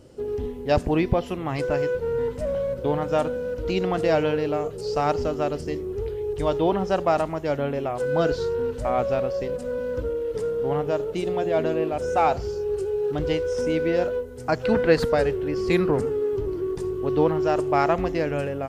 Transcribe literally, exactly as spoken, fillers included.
या पूर्वीपासून माहीत आहेत. दोन हजार तीनमध्ये आढळलेला सार्स आजार असेल किंवा दोन हजार बारामध्ये आढळलेला मर्स हा आजार असेल. दोन हजार तीनमध्ये आढळलेला सार्स म्हणजे सिव्हिअर अक्यूट रेस्पिरेटरी सिंड्रोम व दोन हजार बारामध्ये आढळलेला